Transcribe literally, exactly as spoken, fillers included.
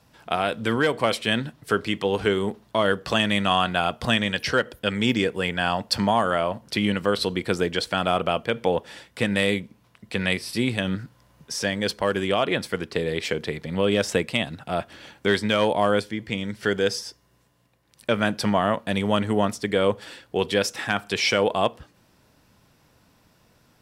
Uh, the real question for people who are planning on uh, planning a trip immediately now, tomorrow, to Universal because they just found out about Pitbull, can they can they see him sing as part of the audience for the Today Show taping? Well, yes, they can. Uh, there's no R S V P ing for this event tomorrow. Anyone who wants to go will just have to show up